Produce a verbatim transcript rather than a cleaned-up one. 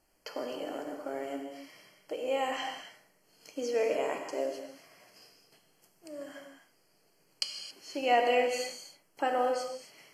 twenty gallon aquarium. But yeah, he's very active. So yeah, there's Puddles.